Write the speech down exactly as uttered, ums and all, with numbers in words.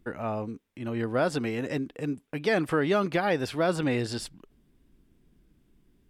um, you know, your resume, and, and and again, for a young guy, this resume is just